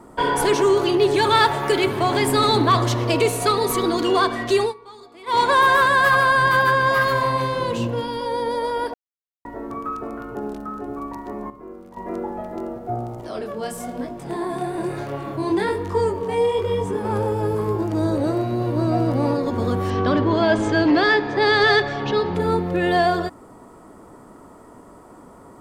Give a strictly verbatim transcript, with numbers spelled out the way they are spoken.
Ce jour, il n'y aura que des forêts en marche et du sang sur nos doigts qui ont porté l'orage. Dans le bois ce matin, on a coupé des arbres. Dans le bois ce matin, j'entends pleurer.